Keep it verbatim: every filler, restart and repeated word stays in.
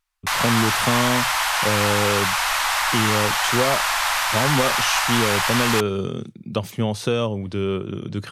prendre le train. Euh, et euh, tu vois, par exemple, moi, je suis euh, pas mal de, d'influenceurs ou de, de